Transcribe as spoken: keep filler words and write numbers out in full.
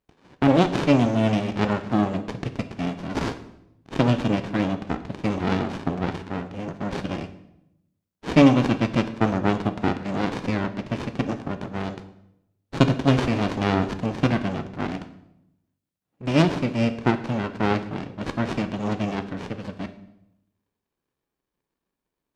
I'm not seeing a many that are home to Pickett, Kansas, to live in a trailer park a few miles from Western University. Penny was evicted from a rental property last year because she couldn't afford the rent, so the place she has now is considered an upgrade. The S U V parked in her driveway was where she had been living after she was evicted.